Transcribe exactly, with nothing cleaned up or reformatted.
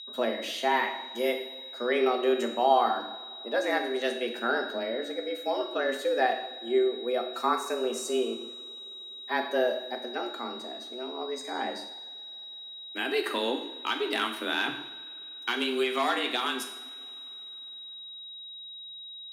players. Shaq, get Kareem Abdul-Jabbar. It doesn't have to be just be current players. It could be former players too that you we constantly see at the at the dunk contest. You know, all these guys. That'd be cool. I'd be down for that. I mean, we've already gone